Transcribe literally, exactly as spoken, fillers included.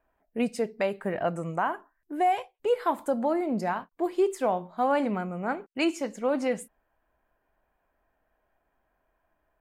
Richard Baker adında ve bir hafta boyunca bu Heathrow Havalimanı'nın Richard Rogers